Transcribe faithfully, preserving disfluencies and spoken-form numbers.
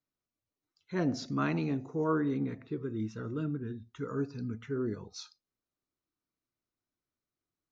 Hence, mining and quarrying activities are limited to earth and materials.